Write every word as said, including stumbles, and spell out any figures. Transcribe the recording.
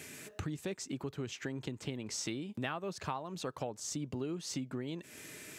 prefix equal to a string containing C. Now those columns are called C blue, C green,